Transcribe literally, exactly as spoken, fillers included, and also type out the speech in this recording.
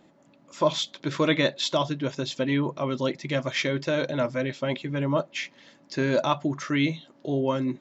First, before I get started with this video, I would like to give a shout out and a very thank you very much to Apple Tree oh one